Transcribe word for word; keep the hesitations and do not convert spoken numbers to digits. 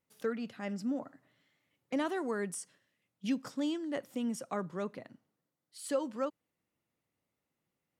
thirty times more. In other words, you claim that things are broken. So broken